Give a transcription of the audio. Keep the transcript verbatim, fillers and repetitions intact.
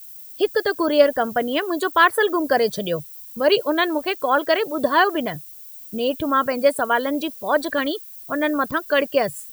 हिक त कुरियर कंपनीअ मुंहिंजो पार्सल गुम करे छॾियो, वरी उन्हनि मूंखे कॉल करे ॿुधायो बि न। नेठि मां पंहिंजे सवालनि जी फ़ौज खणी उन्हनि मथां कड़कयसि।